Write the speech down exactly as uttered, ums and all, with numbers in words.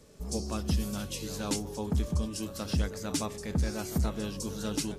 Chłopaczyna ci zaufał, ty wkąd rzucasz jak zabawkę, teraz stawiasz go w zarzut.